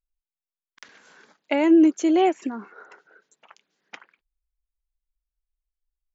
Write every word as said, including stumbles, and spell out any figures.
Энны телесно.